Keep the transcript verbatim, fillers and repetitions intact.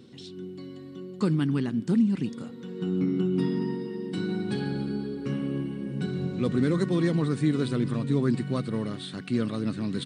Con Manuel Antonio Rico. Lo primero que podríamos decir desde el informativo veinticuatro horas aquí en Radio Nacional de